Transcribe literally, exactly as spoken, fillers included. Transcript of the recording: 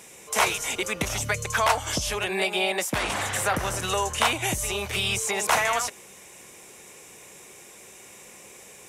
If you disrespect the code, shoot a nigga in his face. Cause I was a little kid, seen peas, seen his pounds.